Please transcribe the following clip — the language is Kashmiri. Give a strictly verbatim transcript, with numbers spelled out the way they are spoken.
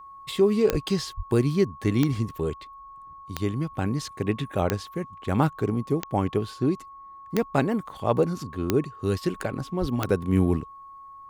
شو یہ أکس پریہ دلیلہ ہٕنٛدۍ پٲٹھۍ ییٚلہ مےٚ پننس کریڈٹ کارڈس پیٹھ جمع کٔرمٕتیو پوینٹو سۭتۍ مےٚ پننین خوابن ہٕنٛز گٲڑۍ حٲصل کرنس منٛز مدد میُول۔